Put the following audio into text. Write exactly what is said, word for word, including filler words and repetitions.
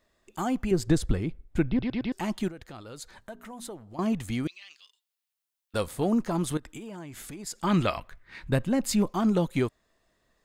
I P S display produces accurate colors across a wide viewing angle. The phone comes with A I Face Unlock that lets you unlock your